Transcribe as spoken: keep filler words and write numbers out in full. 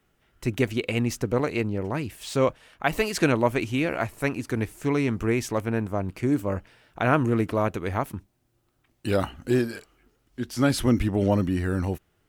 to give you any stability in your life. So I think he's going to love it here. I think he's going to fully embrace living in Vancouver, and I'm really glad that we have him. Yeah, it, it's nice when people want to be here, and hope